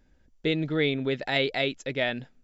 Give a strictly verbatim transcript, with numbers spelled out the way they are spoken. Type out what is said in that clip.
Bin green with A eight again.